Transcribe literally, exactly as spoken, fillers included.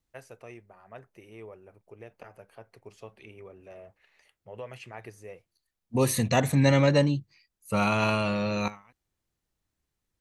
هندسة، طيب عملت ايه؟ ولا في الكلية بتاعتك خدت كورسات ايه؟ ولا الموضوع ماشي معاك ازاي؟ بص، انت عارف ان انا مدني. ف